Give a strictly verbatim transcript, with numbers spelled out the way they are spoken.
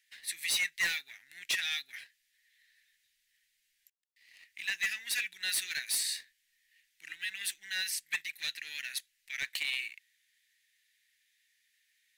Suficiente agua, mucha agua. Y las dejamos algunas horas, por lo menos unas veinticuatro horas, para que